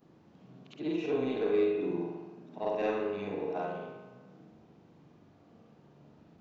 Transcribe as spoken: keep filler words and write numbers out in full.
Please show me the way to Hotel New Otani.